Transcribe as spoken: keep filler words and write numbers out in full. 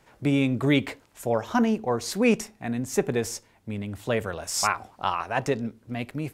being Greek for honey or sweet, and insipidus meaning flavorless. Wow, ah, that didn't make me